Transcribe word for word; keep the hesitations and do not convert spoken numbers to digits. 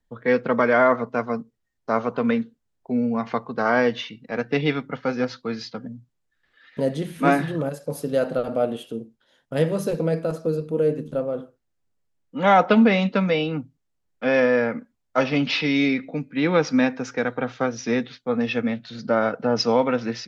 porque eu trabalhava, tava, tava também com a faculdade, era terrível para fazer as coisas também. É difícil Mas, demais conciliar trabalho e estudo. Mas e você, como é que tá as coisas por aí de trabalho? ah, também, também. É, a gente cumpriu as metas que era para fazer dos planejamentos da- das obras desse